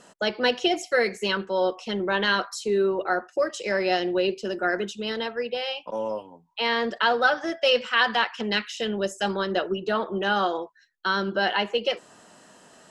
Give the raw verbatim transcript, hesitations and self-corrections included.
Like my kids, for example, can run out to our porch area and wave to the garbage man every day. Oh. And I love that they've had that connection with someone that we don't know. Um, but I think it